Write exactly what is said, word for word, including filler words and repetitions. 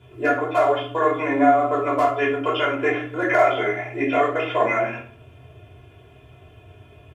jako całość porozumienia na pewno bardziej wypoczętych lekarzy i cały personel.